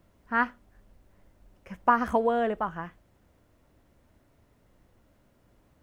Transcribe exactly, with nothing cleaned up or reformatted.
ฮะป้าเขาเวอร์หรือเปล่าคะ